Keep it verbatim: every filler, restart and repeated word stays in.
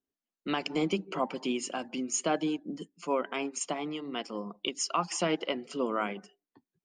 Magnetic properties have been studied for einsteinium metal, its oxide and fluoride.